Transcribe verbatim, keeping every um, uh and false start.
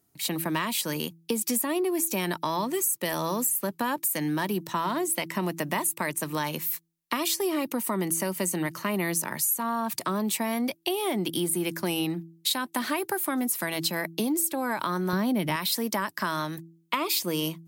from Ashley is designed to withstand all the spills, slip-ups, and muddy paws that come with the best parts of life. Ashley high-performance sofas and recliners are soft, on-trend, and easy to clean. Shop the high-performance furniture in-store or online at ashley dot com. Ashley,